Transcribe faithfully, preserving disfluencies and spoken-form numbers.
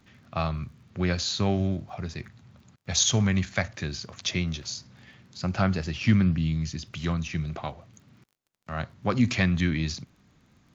um, we are so, how to say, there's so many factors of changes. Sometimes as a human beings, it's beyond human power. All right. What you can do is